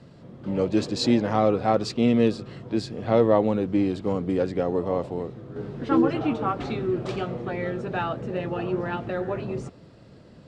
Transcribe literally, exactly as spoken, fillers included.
You know, just the season, how how the scheme is, just however I want it to be is going to be. I just got to work hard for it. Rashawn, what did you talk to the young players about today while you were out there? What do you